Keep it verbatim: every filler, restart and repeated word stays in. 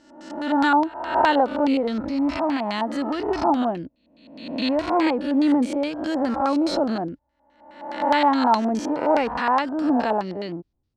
फुङाव पालक पनिर ओंख्रिनि थावनाया जोबोद गोथावमोन। बेयो थावनायफोरनि मोनसे गोजोनथाव मिसलमोन, जाय आंनाव मोनसे अरायथा गोहोम गालांदों।